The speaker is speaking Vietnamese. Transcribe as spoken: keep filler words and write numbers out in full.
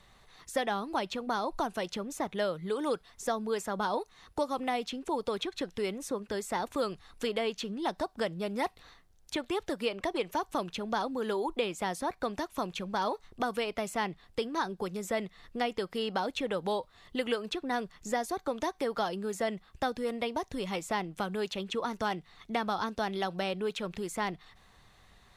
Do đó, ngoài chống bão còn phải chống sạt lở, lũ lụt do mưa sau bão. Cuộc họp này chính phủ tổ chức trực tuyến xuống tới xã phường vì đây chính là cấp gần nhân nhất. Trực tiếp thực hiện các biện pháp phòng chống bão mưa lũ để rà soát công tác phòng chống bão, bảo vệ tài sản, tính mạng của nhân dân ngay từ khi bão chưa đổ bộ. Lực lượng chức năng rà soát công tác kêu gọi ngư dân, tàu thuyền đánh bắt thủy hải sản vào nơi tránh trú an toàn, đảm bảo an toàn lòng bè nuôi trồng thủy sản,